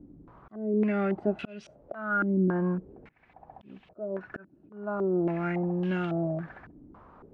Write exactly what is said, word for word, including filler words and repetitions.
I know it's the first time and you broke the flow, I know.